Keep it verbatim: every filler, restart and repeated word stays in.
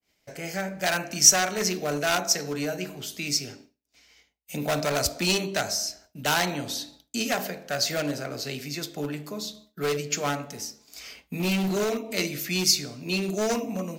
queja, garantizarles igualdad, seguridad y justicia. En cuanto a las pintas, daños y afectaciones a los edificios públicos, lo he dicho antes, ningún edificio, ningún monumento